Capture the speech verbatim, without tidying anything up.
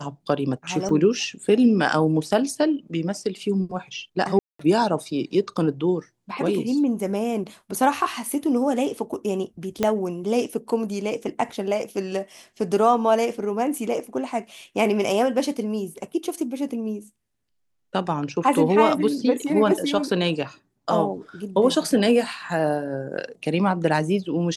عبقري، ما عالمي. تشوفولوش فيلم او مسلسل بيمثل فيهم وحش، لا هو بيعرف ي- يتقن الدور بحب كريم كويس. من زمان بصراحة. حسيته ان هو لايق في كل، يعني بيتلون، لايق في الكوميدي، لايق في الاكشن، لايق في ال... في الدراما، لايق في الرومانسي، لايق في كل حاجة. يعني من ايام الباشا تلميذ، اكيد شفتي الباشا تلميذ. طبعا شفته، حازم هو حازم بصي بسيوني هو شخص بسيوني. ناجح. اه اه هو جدا. شخص ناجح، آه، كريم عبد العزيز، ومش